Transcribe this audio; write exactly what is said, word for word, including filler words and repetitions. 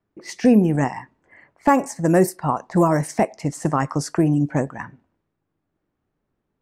extremely rare, thanks for the most part to our effective cervical screening programme.